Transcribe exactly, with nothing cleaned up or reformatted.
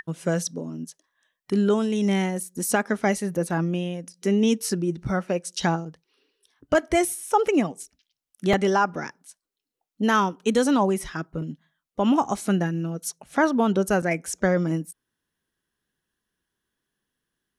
of firstborns. The loneliness, the sacrifices that are made, the need to be the perfect child. But there's something else. You're the lab rat. Now, it doesn't always happen, but more often than not, firstborn daughters are experiments.